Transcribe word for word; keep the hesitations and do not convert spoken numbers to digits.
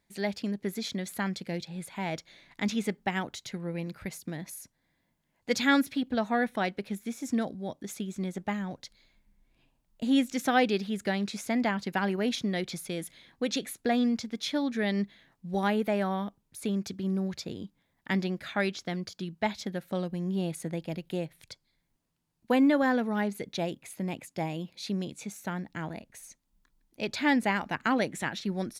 He's letting the position of Santa go to his head, and he's about to ruin Christmas. The townspeople are horrified because this is not what the season is about. He's decided he's going to send out evaluation notices which explain to the children why they are seen to be naughty and encourage them to do better the following year so they get a gift. When Noelle arrives at Jake's the next day, she meets his son Alex. It turns out that Alex actually wants